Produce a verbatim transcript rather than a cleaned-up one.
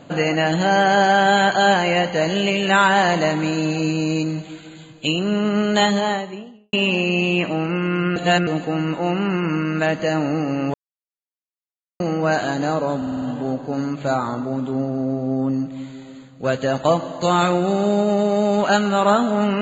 وَجَعَلْنَاهَا آيَةً لِلْعَالَمِينَ إِنَّ هَذِهِ أُمَّتُكُمْ أُمَّةً وَأَنَا رَبُّكُمْ فَاعْبُدُونِ وَتَقَطَّعُوا أَمْرَهُم